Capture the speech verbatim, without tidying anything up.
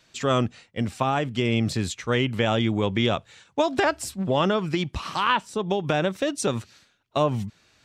round in five games, his trade value will be up. Well, that's one of the possible benefits of of